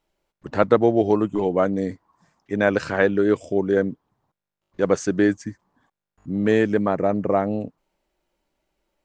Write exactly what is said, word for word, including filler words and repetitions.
Bothata bo boholo ke hobane e na le kgaello e kgolo ya, ya basebetsi, mme le marangrang